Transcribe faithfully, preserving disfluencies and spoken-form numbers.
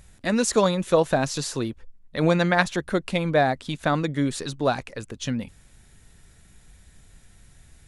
And the scullion fell fast asleep, and when the master cook came back, he found the goose as black as the chimney.